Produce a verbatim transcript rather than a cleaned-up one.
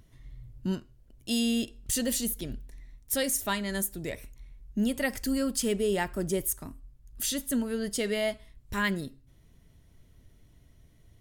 I przede wszystkim, co jest fajne na studiach, nie traktują ciebie jako dziecko. Wszyscy mówią do ciebie pani.